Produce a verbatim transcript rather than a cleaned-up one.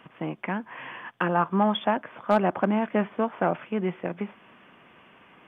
cinq ans. Alors, Mon Chac sera la première ressource à offrir des services